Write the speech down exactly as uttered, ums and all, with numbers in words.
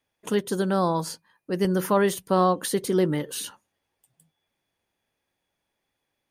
Directly to the north, within the Forest Park city limits.